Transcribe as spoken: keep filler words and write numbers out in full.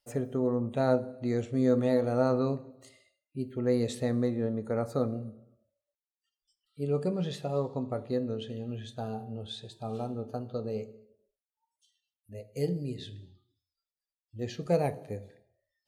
Hacer tu voluntad, Dios mío, me ha agradado y tu ley está en medio de mi corazón. Y lo que hemos estado compartiendo, el Señor nos está, nos está hablando tanto de, de Él mismo, de su carácter,